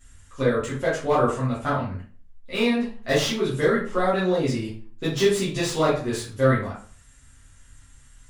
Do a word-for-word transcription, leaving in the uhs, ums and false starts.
Claire to fetch water from the fountain, and, as she was very proud and lazy, the gypsy disliked this very much.